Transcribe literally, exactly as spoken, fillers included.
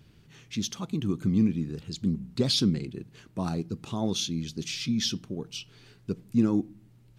She's talking to a community that has been decimated by the policies that she supports. The, you know,